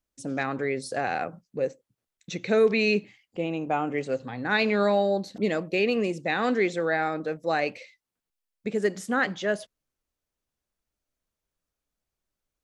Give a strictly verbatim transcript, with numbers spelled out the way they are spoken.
some boundaries uh, with Jacoby, gaining boundaries with my nine-year-old, you know, gaining these boundaries around of like, because it's not just